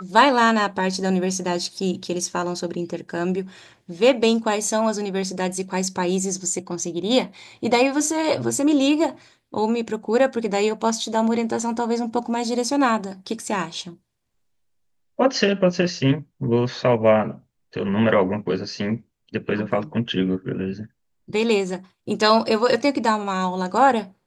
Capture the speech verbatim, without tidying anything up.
Vai lá na parte da universidade que, que eles falam sobre intercâmbio, vê bem quais são as universidades e quais países você conseguiria, e daí você, você me liga ou me procura, porque daí eu posso te dar uma orientação talvez um pouco mais direcionada. O que que você acha? Pode ser, pode ser sim. Vou salvar teu número, alguma coisa assim. Depois eu falo contigo, beleza? Beleza. Então, eu vou, eu tenho que dar uma aula agora,